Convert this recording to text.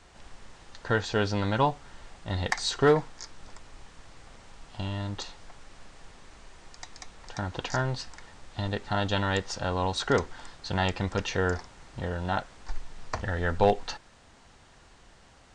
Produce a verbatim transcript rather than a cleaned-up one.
cursor is in the middle, and hit screw, and turn up the turns, and it kind of generates a little screw. So now you can put your your nut, your your bolt